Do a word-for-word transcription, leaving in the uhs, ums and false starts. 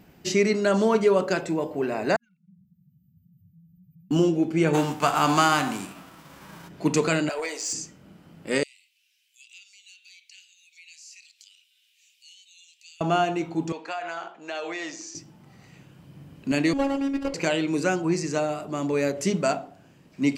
ishirini na moja wakati wa kulala, Mungu pia humpa amani kutokana na wezi. Eh, amani kutokana na wezi. Na ndio maana mimi katika ilmu zangu hizi za mambo ya tiba ni